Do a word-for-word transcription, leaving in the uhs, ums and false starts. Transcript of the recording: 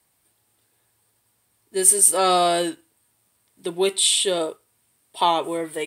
This is uh the witch uh, pot, wherever they